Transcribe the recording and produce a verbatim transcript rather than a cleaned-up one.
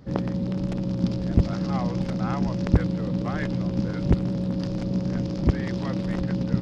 in the house, and I want to get to advice on this and see what we can do.